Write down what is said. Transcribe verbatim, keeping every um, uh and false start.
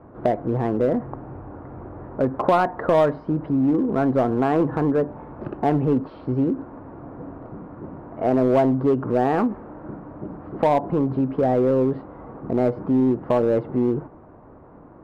back behind there. A quad-core C P U, runs on nine hundred M H Z, and a one gig RAM, four pin G P I Os, an S D, four U S B,